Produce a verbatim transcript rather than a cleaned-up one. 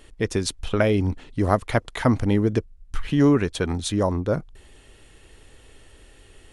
It is plain you have kept company with the Puritans yonder."